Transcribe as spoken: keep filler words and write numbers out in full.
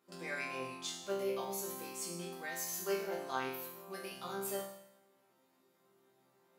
very age, but they also face unique risks later in life when the onset